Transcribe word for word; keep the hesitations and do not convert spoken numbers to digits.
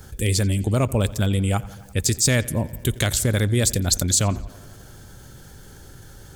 Et ei se niin kuin veropoliittinen linja. Että sitten se, että no, tykkääkö Federerin viestinnästä, niin se on